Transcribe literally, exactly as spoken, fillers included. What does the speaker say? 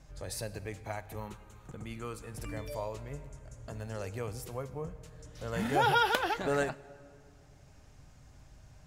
So I sent a big pack to him. The Migos Instagram followed me, and then they're like, yo, is this the white boy? They're like, yo. They're like,